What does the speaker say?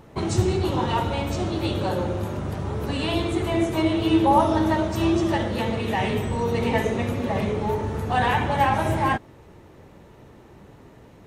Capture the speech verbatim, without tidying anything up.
कुछ भी नहीं हो रहा, आप टेंशन ही नहीं करो। तो ये इंसिडेंट्स मेरे लिए बहुत मतलब चेंज कर दिया मेरी लाइफ को, मेरे हस्बैंड की लाइफ को, और आप बराबर से